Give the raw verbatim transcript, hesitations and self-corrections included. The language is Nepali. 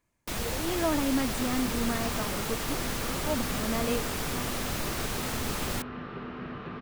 धेरै लडाइँमा ज्यान गुमाएकाहरूको दुःखको भावनाले